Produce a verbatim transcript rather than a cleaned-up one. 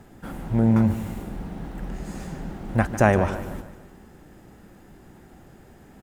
มึงหนักใจว่ะ